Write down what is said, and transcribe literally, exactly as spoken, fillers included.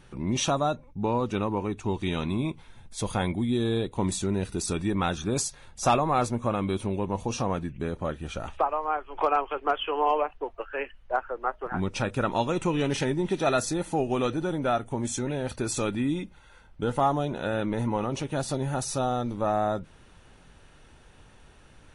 می شود با جناب آقای طغیانی سخنگوی کمیسیون اقتصادی مجلس. سلام عرض میکنم بهتون قربان، خوش آمدید به پارک شهر. سلام عرض میکنم خدمت شما و صبح بخیر. در خدمتتون هستم. متشکرم. آقای طغیانی شنیدیم که جلسه فوق العاده دارین در کمیسیون اقتصادی، بفرمایید مهمانان چه کسانی هستند و